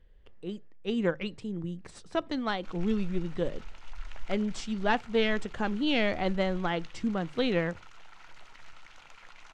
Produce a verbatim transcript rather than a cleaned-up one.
eight, eight or eighteen weeks, something like really, really good. And she left there to come here, and then like two months later,